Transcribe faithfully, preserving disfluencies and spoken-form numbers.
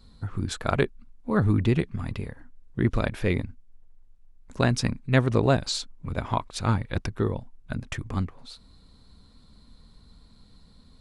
"Who's got it, or who did it, my dear?" replied Fagin, glancing nevertheless with a hawk's eye at the girl and the two bundles.